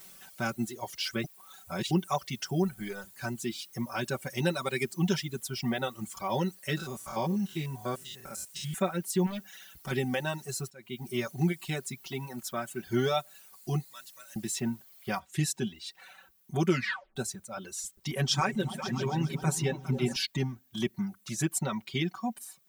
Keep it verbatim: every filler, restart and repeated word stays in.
werden sie oft schwächer. Und auch die Tonhöhe kann sich im Alter verändern, aber da gibt es Unterschiede zwischen Männern und Frauen. Ältere Frauen klingen häufig etwas tiefer als junge. Bei den Männern ist es dagegen eher umgekehrt. Sie klingen im Zweifel höher und manchmal ein bisschen ja, fistelig. Wodurch das jetzt alles? Die entscheidenden Veränderungen, die passieren in den Stimmlippen. Die sitzen am Kehlkopf